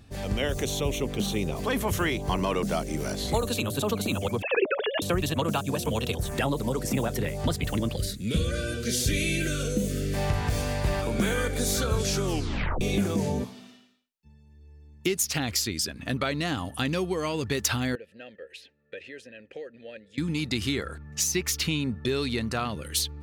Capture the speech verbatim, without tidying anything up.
America's Social Casino. Play for free on Moto dot U S. Moto Casino, the social casino. Sorry, visit Moto dot U S for more details. Download the Moto Casino app today. Must be twenty-one plus. Moto Casino. America's Social Casino. It's tax season, and by now, I know we're all a bit tired of numbers. But here's an important one you need to hear. sixteen billion dollars.